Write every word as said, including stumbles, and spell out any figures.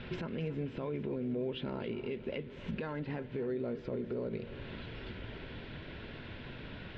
If something is insoluble in water, it, it's going to have very low solubility.